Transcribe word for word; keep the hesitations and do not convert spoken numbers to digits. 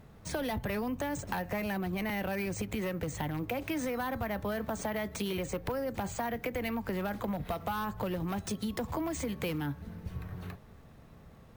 Son las preguntas acá en la mañana de Radio City, ya empezaron. ¿Qué hay que llevar para poder pasar a Chile? ¿Se puede pasar? ¿Qué tenemos que llevar como papás con los más chiquitos? ¿Cómo es el tema?